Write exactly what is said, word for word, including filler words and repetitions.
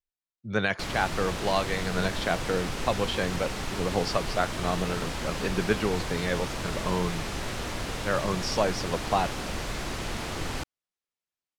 the next chapter of blogging and the next chapter of publishing, but you know, the whole Substack phenomenon of, of individuals being able to kind of own their own slice of a platform.